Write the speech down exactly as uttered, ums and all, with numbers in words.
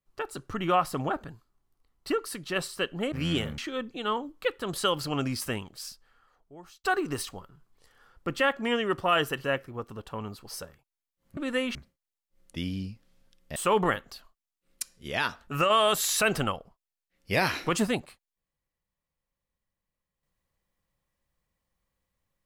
That's a pretty awesome weapon. Teal'c suggests that maybe the Yen should, you know, get themselves one of these things, or study this one. But Jack merely replies that's exactly what the Latonans will say. Maybe they should. The... So, Brent. Yeah. The Sentinel. Yeah. What'd you think?